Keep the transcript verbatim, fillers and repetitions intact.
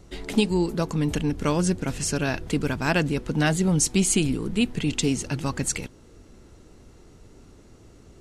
Knjigu dokumentarne proze profesora Tibora Varadija pod nazivom Spisi i ljudi, priče iz advokatske